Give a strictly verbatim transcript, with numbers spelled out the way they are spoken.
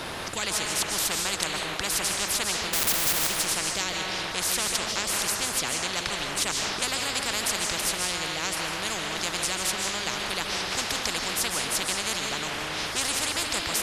il quale si è discusso in merito alla complessa situazione in cui versano i servizi sanitari e socio-assistenziali della provincia e alla grave carenza di personale dell'A S L numero uno di Avezzano sul Monte L'Aquila, con tutte le conseguenze che ne derivano. In riferimento ai posti